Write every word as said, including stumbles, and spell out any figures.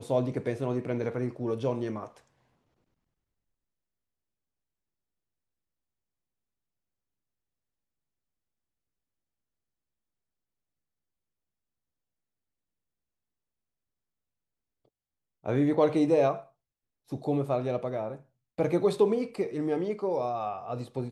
soldi che pensano di prendere per il culo Johnny e Matt. Avevi qualche idea su come fargliela pagare? Perché questo Mick, il mio amico, ha a disposizione